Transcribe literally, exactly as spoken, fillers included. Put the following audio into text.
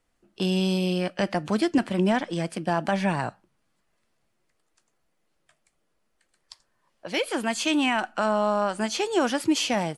И это будет, например, «Я тебя обожаю». Видите, значение, э, значение уже смещается.